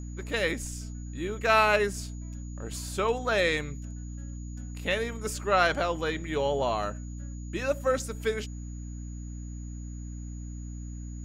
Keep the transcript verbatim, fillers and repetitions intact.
the case, you guys are so lame. Can't even describe how lame you all are. Be the first to finish